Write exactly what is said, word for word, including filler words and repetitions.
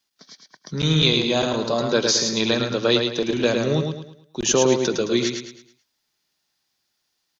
Nii ei jäänud Andersenil enda väitel üle muud, kui soovitada võistluse lõpetamist.